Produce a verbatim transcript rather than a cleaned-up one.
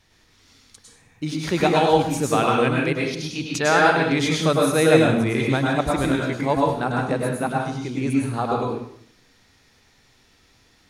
Ich kriege auch Hitzewallungen, wenn ich die Eternal Edition von Sailor Moon sehe. Ich meine, ich habe sie mir noch nicht gekauft, nach den ganzen Sachen, die ich gelesen habe.